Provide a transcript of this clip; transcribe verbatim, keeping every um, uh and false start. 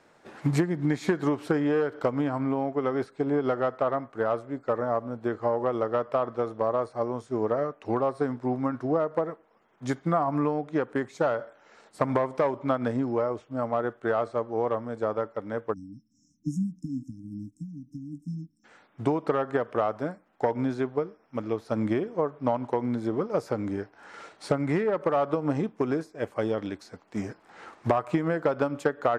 जी, निश्चित रूप से ये कमी हम लोगों को लगे, इसके लिए लगातार हम प्रयास भी कर रहे हैं। आपने देखा होगा लगातार दस बारह सालों से हो रहा है, थोड़ा सा इम्प्रूवमेंट हुआ है, पर जितना हम लोगों की अपेक्षा है संभवतः उतना नहीं हुआ है। उसमें हमारे प्रयास अब और हमें ज़्यादा करने पड़ेंगे। दो तरह के अपराध हैं, कॉग्निजेबल मतलब संज्ञेय और नॉन कॉग्निजेबल असंज्ञेय। संज्ञेय अपराधों में ही पुलिस एफ आई आर लिख सकती है, बाकी में कदम चेक काट